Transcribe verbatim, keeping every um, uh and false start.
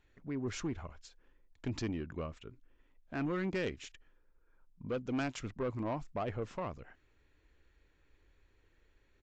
We were sweethearts," continued Grafton, "and were engaged, but the match was broken off by her father."